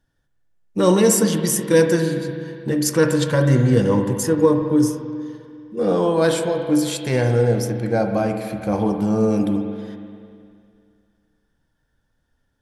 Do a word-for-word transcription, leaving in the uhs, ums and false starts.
Não, nem essas bicicletas, nem bicicleta de academia, não. Tem que ser alguma coisa. Não, eu acho uma coisa externa, né? Você pegar a bike e ficar rodando.